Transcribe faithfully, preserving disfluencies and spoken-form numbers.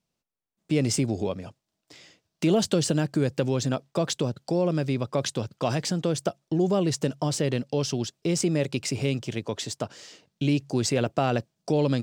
Pieni sivuhuomio. Tilastoissa näkyy, että vuosina kaksituhattakolme - kaksituhattakahdeksantoista luvallisten aseiden osuus esimerkiksi henkirikoksista liikkui siellä päälle kolmekymmentä